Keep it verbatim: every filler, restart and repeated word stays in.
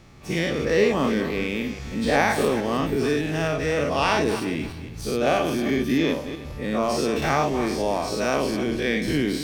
ten, they won the game, and Jacksonville won because they didn't have their bye this week. So that was a good deal. And also the Cowboys lost, so that was a good thing too.